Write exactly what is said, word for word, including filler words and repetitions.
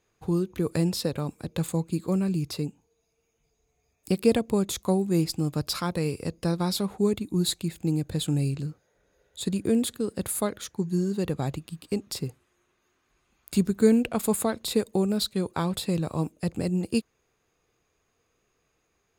Hovedet blev ansat om, at der foregik underlige ting. Jeg gætter på, at skovvæsenet var træt af, at der var så hurtig udskiftning af personalet, så de ønskede, at folk skulle vide, hvad det var, de gik ind til. De begyndte at få folk til at underskrive aftaler om, at man ikke